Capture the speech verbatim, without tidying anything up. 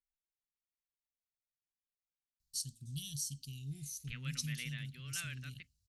Desayuné, así que uff. Qué bueno, me alegra. Yo la verdad te,